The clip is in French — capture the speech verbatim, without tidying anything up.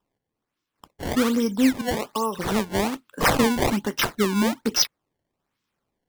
Sur les deux voies hors réseau, seules sont actuellement exploitées.